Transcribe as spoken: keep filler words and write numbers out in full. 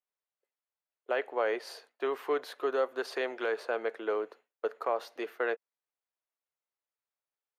Likewise, two foods could have the same glycemic load but cause different